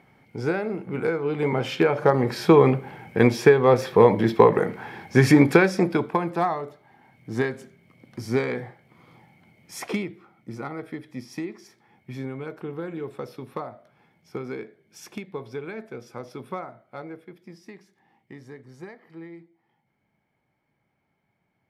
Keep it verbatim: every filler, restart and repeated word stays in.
Then we'll have really Mashiach coming soon and save us from this problem. This is interesting to point out that the skip is one hundred fifty-six, which is the numerical value of Hasufah. So the skip of the letters, Hasufah, one hundred fifty-six, is exactly